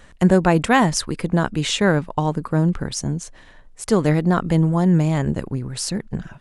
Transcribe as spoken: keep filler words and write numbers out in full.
and though by dress we could not be sure of all the grown persons, still there had not been one man that we were certain of.